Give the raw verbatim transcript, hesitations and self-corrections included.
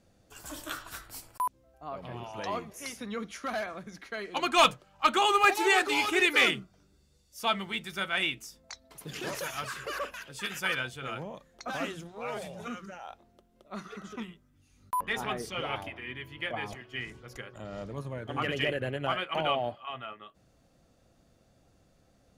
Oh, okay. Oh, oh Ethan, your trail is great. Oh my god! I go all the way to oh the end, god, are you kidding Ethan? me? Simon, we deserve AIDS. I, sh I shouldn't say that, should I? What? That is wrong. This one's so wow. lucky, dude. If you get wow. this, you're a G. Let's go. Uh, there was a way of doing it. I'm gonna get it then, isn't I? I'm a, I'm a oh. oh, no, I'm not.